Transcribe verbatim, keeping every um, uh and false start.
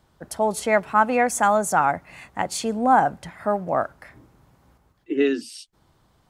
told Sheriff Javier Salazar that she loved her work. His